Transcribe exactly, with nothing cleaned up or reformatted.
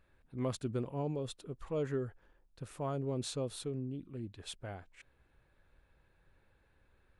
It must have been almost a pleasure to find oneself so neatly dispatched.